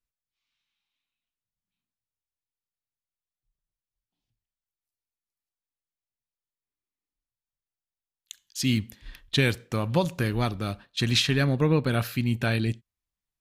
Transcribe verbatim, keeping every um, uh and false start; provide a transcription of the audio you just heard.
Sì, certo, a volte, guarda, ce li scegliamo proprio per affinità elettive.